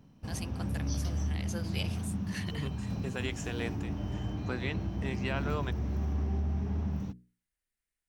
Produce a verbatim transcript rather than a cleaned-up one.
nos encontremos en uno de esos viajes. Estaría excelente. Pues bien, eh, ya luego me